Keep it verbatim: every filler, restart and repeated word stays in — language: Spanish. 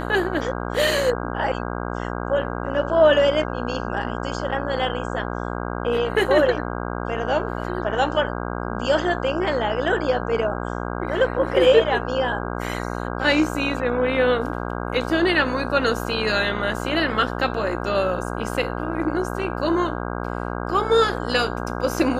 Ay, no puedo volver en mí misma. Estoy llorando de la risa. Eh, pobre, perdón, perdón por... Dios lo tenga en la gloria, pero no lo puedo creer, amiga. Ay, sí, se murió. El chabón era muy conocido, además, y era el más capo de todos. Y se... no sé, cómo... ¿Cómo lo, tipo, se